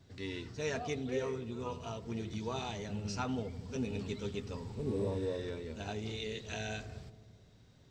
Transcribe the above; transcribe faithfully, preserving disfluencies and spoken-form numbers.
Okay. Saya yakin beliau juga uh, punya jiwa yang hmm. sama kan dengan kita-kita. Oh, ya, ya, ya. Dari uh,